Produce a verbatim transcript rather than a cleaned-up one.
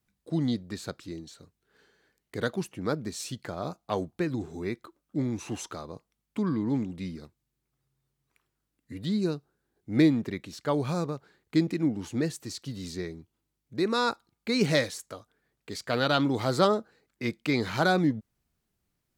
cunyit de sapiença, qu'era acostumat de sicar au pè do hoec on soscava tot lo long do dia. Udia, mentre qu'iscauhava, qu'entenon los mestes qui disen «Demà qu'ei hèsta, qu'escanaram lo hasan e qu'enharam